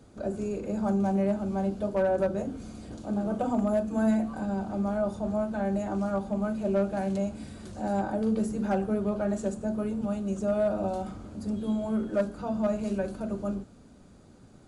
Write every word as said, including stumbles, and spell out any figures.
আজি এই সন্মানেৰে সন্মানিত কৰাৰ বাবে অনাগত সময়ত মই আমাৰ অসমৰ কাৰণে আমাৰ অসমৰ খেলৰ কাৰণে আৰু বেছি ভাল কৰিবৰ কাৰণে চেষ্টা কৰিম মই নিজৰ যোনটো মোৰ লক্ষ্য হয় সেই লক্ষ্যত উপনীত